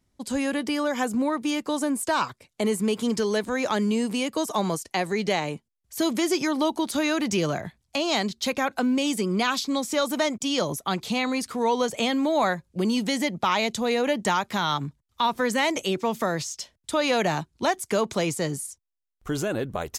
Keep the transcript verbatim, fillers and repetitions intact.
Toyota dealer has more vehicles in stock and is making delivery on new vehicles almost every day. So visit your local Toyota dealer and check out amazing national sales event deals on Camrys, Corollas, and more when you visit buy a toyota dot com. Offers end April first. Toyota, let's go places. Presented by